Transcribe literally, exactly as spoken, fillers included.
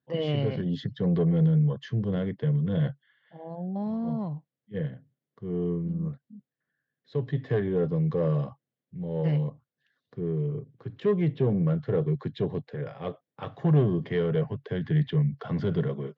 어 십에서 네. 이십 정도면은 뭐 충분하기 때문에 어 어. 예. 그 음. 소피텔이라든가 네. 뭐 그 그쪽이 좀 많더라고요. 그쪽 호텔 아 아코르 계열의 호텔들이 좀 강세더라고요.